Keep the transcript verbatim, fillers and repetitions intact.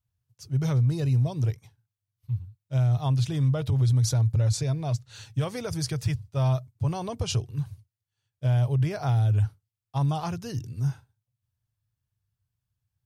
vi behöver mer invandring. Mm. Eh, Anders Lindberg tog vi som exempel här senast. Jag vill att vi ska titta på en annan person. Eh, och det är Anna Ardin.